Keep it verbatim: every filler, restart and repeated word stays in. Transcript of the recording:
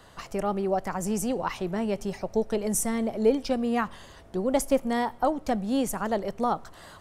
واحترام وتعزيز وحماية حقوق الإنسان للجميع دون استثناء أو تمييز على الإطلاق.